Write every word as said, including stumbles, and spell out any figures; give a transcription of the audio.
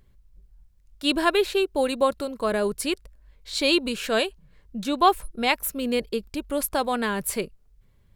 কিভাবে সেই পরিবর্তন করা উচিত, সেই বিষয়ে জুবফ ম্যাক্সমিনের একটি প্রস্তাবনা আছে।